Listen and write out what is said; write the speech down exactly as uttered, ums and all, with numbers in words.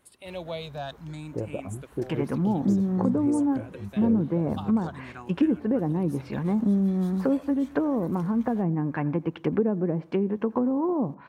けれども、子供なので、まあ、生きる術がないですよね。そうすると、まあ、繁華街なんかに出てきてブラブラしているところを